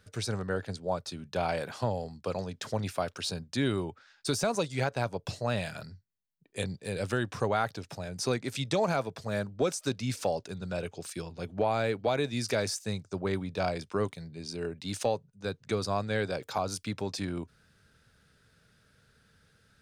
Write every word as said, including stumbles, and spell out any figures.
percent of Americans want to die at home, but only twenty-five percent do. So it sounds like you have to have a plan and, and a very proactive plan. So like if you don't have a plan, what's the default in the medical field? Like why why do these guys think the way we die is broken? Is there a default that goes on there that causes people to